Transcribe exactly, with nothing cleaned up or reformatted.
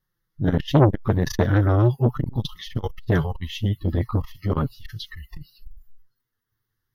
La Chine ne connaissait alors aucune construction en pierre enrichie de décors figuratifs sculptés.